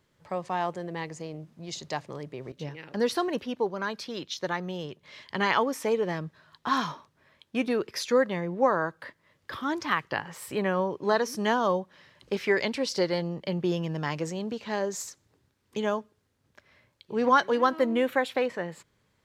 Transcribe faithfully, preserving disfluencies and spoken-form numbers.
profiled in the magazine, you should definitely be reaching yeah. out. And there's so many people when I teach that I meet, and I always say to them, oh, you do extraordinary work, contact us, you know, let us know if you're interested in, in being in the magazine, because, you know, we want, we want the new fresh faces.